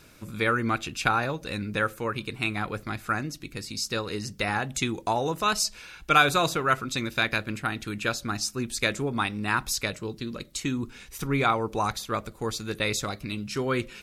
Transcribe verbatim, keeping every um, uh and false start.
very much a child, and therefore he can hang out with my friends because he still is dad to all of us. But I was also referencing the fact I've been trying to adjust my sleep schedule, my nap schedule, do like two three-hour blocks throughout the course of the day so I can enjoy